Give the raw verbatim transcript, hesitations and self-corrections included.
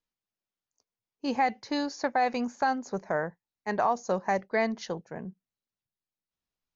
He had two surviving sons with her, and also had grandchildren.